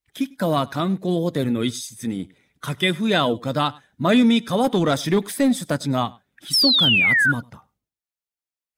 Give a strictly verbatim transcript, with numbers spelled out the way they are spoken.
吉川観光ホテルの一室に、掛布や岡田、真由美、川戸ら主力選手たちが密かに集まった。